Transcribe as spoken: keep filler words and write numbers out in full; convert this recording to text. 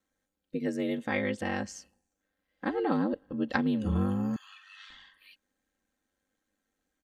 because they didn't fire his ass. I don't know. I would. I mean, uh,